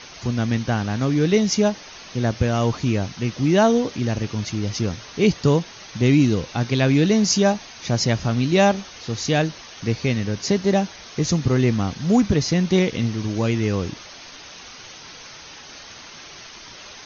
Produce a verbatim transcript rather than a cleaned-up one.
fundamentada en la no violencia, en la pedagogía del cuidado y la reconciliación. Esto debido a que la violencia, ya sea familiar, social, de género, etcétera, es un problema muy presente en el Uruguay de hoy.